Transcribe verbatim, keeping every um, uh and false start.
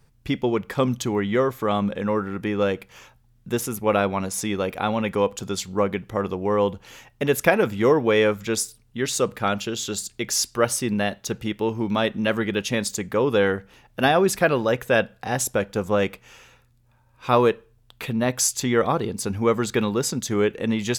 people would come to where you're from in order to be like, this is what I want to see. Like, I want to go up to this rugged part of the world. And it's kind of your way of just your subconscious, just expressing that to people who might never get a chance to go there. And I always kind of like that aspect of like how it connects to your audience and whoever's going to listen to it. And you just